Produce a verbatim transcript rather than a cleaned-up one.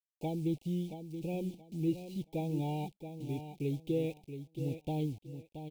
Kam beti ram mesi kanga repleike mutai